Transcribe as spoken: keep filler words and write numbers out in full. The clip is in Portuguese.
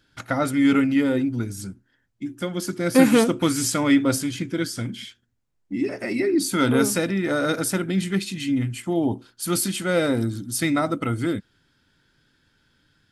Sarcasmo e ironia inglesa. Então você tem essa Uhum. justaposição aí bastante interessante. E é, e é isso, velho. A Hum. série, a, a série é bem divertidinha. Tipo, se você tiver sem nada pra ver,